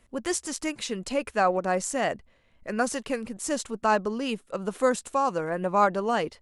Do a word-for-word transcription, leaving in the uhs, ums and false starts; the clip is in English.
With this distinction take thou what I said, and thus it can consist with thy belief of the first Father and of our delight.